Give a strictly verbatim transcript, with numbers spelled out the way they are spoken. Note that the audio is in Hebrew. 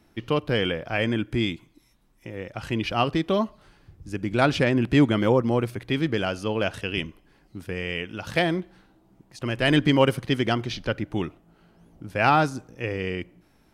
השיטות האלה, ה-אן אל פי, הכי נשארתי איתו, זה בגלל שה-אן אל פי הוא גם מאוד מאוד אפקטיבי בלעזור לאחרים. ולכן, זאת אומרת, ה-אן אל פי מאוד אפקטיבי גם כשיטת טיפול. ואז,